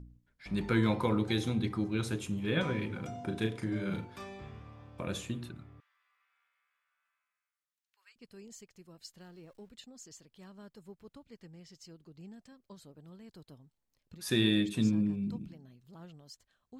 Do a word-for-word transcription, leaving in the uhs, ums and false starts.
je n'ai pas eu encore l'occasion de découvrir cet univers et euh, peut-être que euh, par la suite. Повеќето инсекти во Австралија обично се среќаваат во потоплите месеци од годината, особено летото. C'est une,